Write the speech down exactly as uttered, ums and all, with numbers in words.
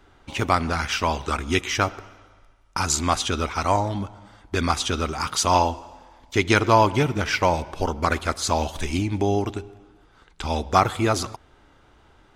که بنده اش را در یک شب از مسجد الحرام به مسجد الاقصی که گرداگردش را پربرکت ساخته ایم برد تا برخی از